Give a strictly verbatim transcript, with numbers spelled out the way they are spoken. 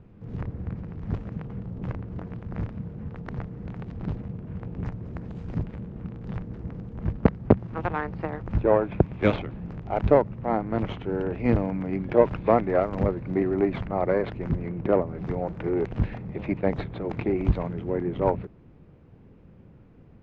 On the line, sir. George? Yes, sir. I talked to Prime Minister Hume. You can talk to Bundy. I don't know whether it can be released or not. Ask him. You can tell him if you want to. If, if he thinks it's okay, he's on his way to his office.